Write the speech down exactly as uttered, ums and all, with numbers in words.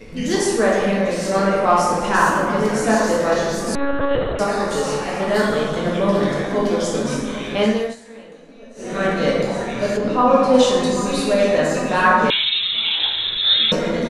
This red herring thrown across the path had been accepted by the suffragists evidently in a moment of hopelessness, and their strength behind it, but the politicians persuade them to back it.